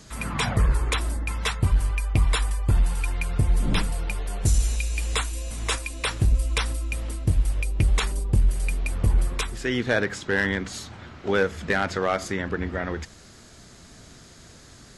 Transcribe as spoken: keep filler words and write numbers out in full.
You say you've had experience with Deonta Rossi and Brittney Griner.